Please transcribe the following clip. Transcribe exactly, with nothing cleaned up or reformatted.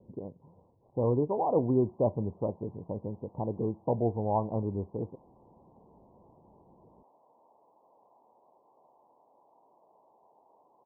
Okay? So there's a lot of weird stuff in the truck business, I think, that kind of goes bubbles along under the surface.